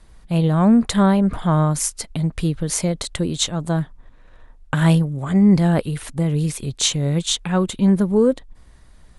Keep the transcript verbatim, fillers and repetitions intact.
A long time passed, and people said to each other, "I wonder if there is a church out in the wood?"